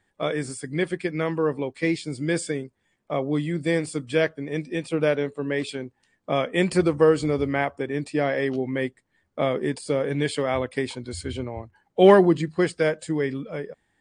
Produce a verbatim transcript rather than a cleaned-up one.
uh, is a significant number of locations missing, uh, will you then subject and in- enter that information uh, into the version of the map that N T I A will make uh, its uh, initial allocation decision on? Or would you push that to a, a